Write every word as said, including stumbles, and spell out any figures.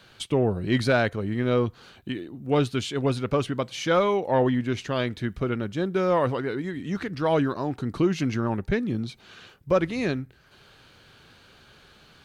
story. Exactly. You know, was the was it supposed to be about the show, or were you just trying to put an agenda, or like you you can draw your own conclusions, your own opinions, but again,